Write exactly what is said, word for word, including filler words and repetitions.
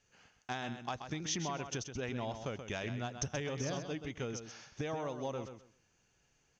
And I think she might have just been off her game that day or something, because there are a lot of